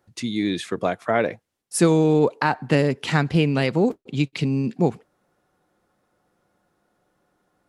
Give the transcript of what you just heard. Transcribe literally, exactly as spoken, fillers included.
to use for Black Friday? So at the campaign level, you can, well,